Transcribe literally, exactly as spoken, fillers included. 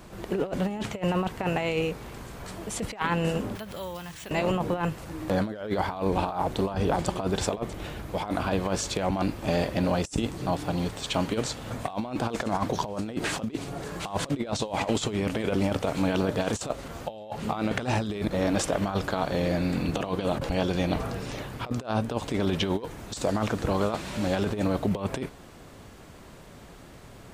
dhalinyarteena markan ay si fiican dad oo wanaagsan ay u noqdaan magacayga waxa la Cabdullaahi Cabdiqaadir Salaad waxaan ahay vice chairman ee N Y C Northern Youth Champions maanta halkan waxaan ku qabanay fadhi fadhigaas oo waxa uu soo yeernay dhalinyarta magaalada Gaarisa oo aan kala hadlayn isticmaalka daroogada magaaladeena hadda hadda waqtiga la joogo isticmaalka daroogada magaaladeena way ku badatay